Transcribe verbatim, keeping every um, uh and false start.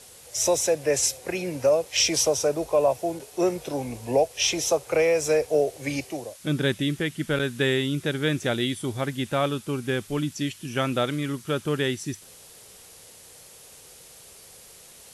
să se desprindă și să se ducă la fund într-un bloc și să creeze o viitură. Între timp, echipele de intervenție ale I S U Harghita, alături de polițiști, jandarmi, lucrători ai sistemului,